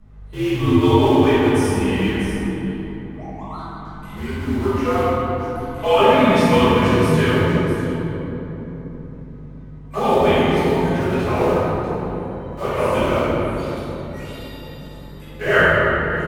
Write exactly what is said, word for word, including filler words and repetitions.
Hello, Seeds. Workshop? Oh, I can use televisions too. Oh, wait, you still picture the tower? Okay, I'll do that. There.